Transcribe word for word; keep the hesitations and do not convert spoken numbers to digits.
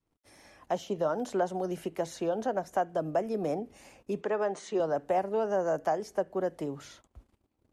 Així doncs, les modificacions han estat d'embelliment i prevenció de pèrdua de detalls decoratius.